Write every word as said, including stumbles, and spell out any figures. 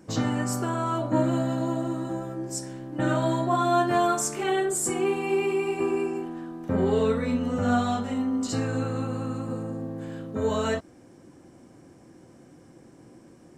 Just the wounds no one else can see, pouring love into what